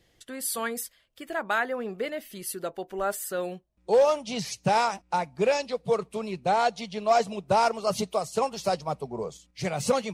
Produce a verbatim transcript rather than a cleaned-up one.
instituições que trabalham em benefício da população. Onde está a grande oportunidade de nós mudarmos a situação do estado de Mato Grosso? Geração de